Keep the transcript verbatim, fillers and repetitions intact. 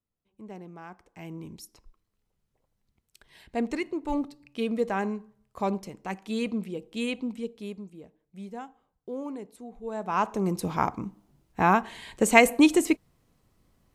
in deinem Markt einnimmst. Beim dritten Punkt geben wir dann Content. Da geben wir, geben wir, geben wir. Wieder ohne zu hohe Erwartungen zu haben. Ja? Das heißt nicht, dass wir